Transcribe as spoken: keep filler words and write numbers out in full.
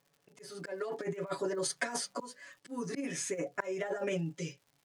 de sus galopes debajo de los cascos, pudrirse airadamente.